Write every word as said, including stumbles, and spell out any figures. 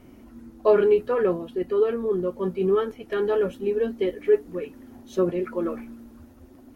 Ornitólogos de todo el mundo continúan citando a los libros de Ridgway sobre el color.